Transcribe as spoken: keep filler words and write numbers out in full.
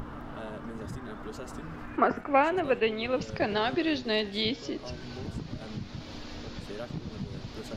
Москва, Новоданиловская набережная, десять.